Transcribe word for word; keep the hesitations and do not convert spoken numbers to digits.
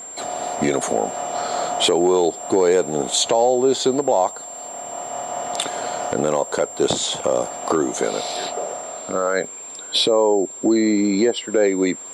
uniform. So we'll go ahead and install this in the block, and then I'll cut this uh, groove in it. All right, so we yesterday we